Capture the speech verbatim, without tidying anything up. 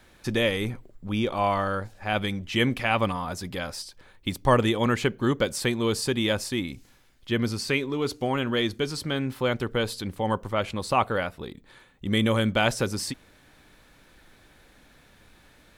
Today, we are having Jim Kavanaugh as a guest. He's part of the ownership group at Saint Louis City S C. Jim is a Saint Louis born and raised businessman, philanthropist, and former professional soccer athlete. You may know him best as a C-